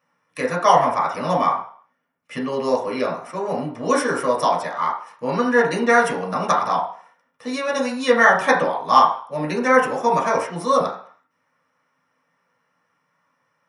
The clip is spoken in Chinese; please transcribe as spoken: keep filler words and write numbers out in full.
给他告上法庭了吗？拼多多回应了，说我们不是说造假，我们这 零点九 能达到，它因为那个页面太短了，我们 零点九 后面还有数字呢。